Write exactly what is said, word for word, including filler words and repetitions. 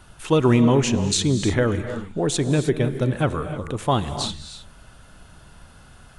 Fluttering motions seemed to Harry more significant than ever of defiance.